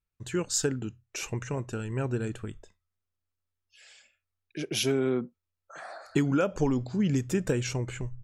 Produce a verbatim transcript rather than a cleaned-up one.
ceinture, celle de champion intérimaire des lightweight. Je... je... Et où là, pour le coup, il était taille champion.